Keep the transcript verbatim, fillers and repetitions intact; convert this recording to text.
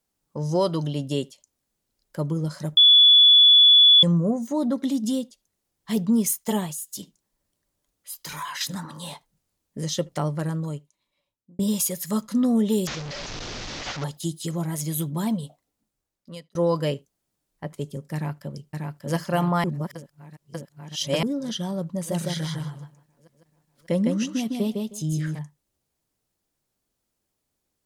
В воду глядеть. Кобыла храп. Ему в воду глядеть. Одни страсти. Страшно мне, зашептал Вороной. Месяц в окно лезет. Хватить его разве зубами? Не трогай, ответил Караковый. Захромай. Кобыла жалобно заржала. В конюшне опять тихо.